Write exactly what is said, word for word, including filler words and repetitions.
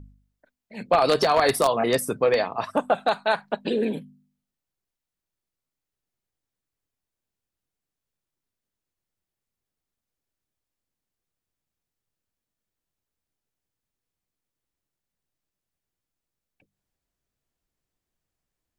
不好都叫外送了，也死不了。